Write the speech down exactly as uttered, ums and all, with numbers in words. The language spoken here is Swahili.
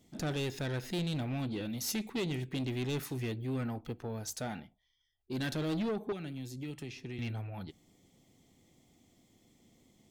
Tarehe thelathini na moja ni siku yenye vipindi virefu vya jua na upepo wa wastani. Inatarajiwa kuwa na nyuzi joto ishirini na moja.